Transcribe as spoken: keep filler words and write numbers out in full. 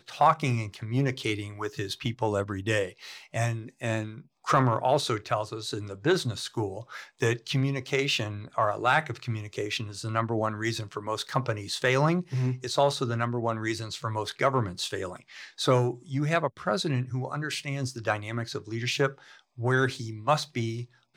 talking and communicating with his people every day. And, and Crummer also tells us in the business school that communication, or a lack of communication, is the number one reason for most companies failing. Mm-hmm. It's also the number one reasons for most governments failing. So you have a president who understands the dynamics of leadership, where he must be,